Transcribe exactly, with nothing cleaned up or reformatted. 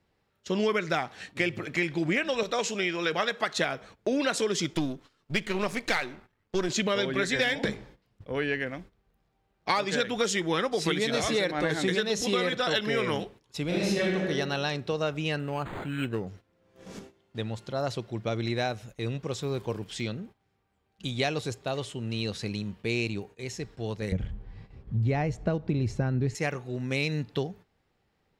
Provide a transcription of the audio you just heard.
Eso no es verdad. Que el, que el gobierno de los Estados Unidos le va a despachar una solicitud de que una fiscal por encima del Oye, presidente. Que no. Oye, que no. Ah, okay. Dices tú que sí. Bueno, pues si felicidades. Bien es cierto, si bien es cierto que, el mío no. Si bien es cierto que Jan Alain todavía no ha sido demostrada su culpabilidad en un proceso de corrupción y ya los Estados Unidos, el imperio, ese poder, ya está utilizando ese argumento